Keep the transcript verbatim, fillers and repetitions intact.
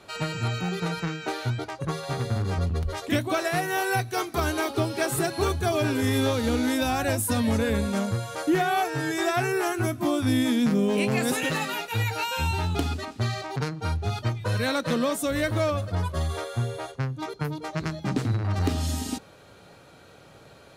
Que cuál era la campana con que se toca olvido, y olvidar esa morena, y olvidarla no he podido. ¿Y que suene la banda, viejo? Real Coloso, viejo.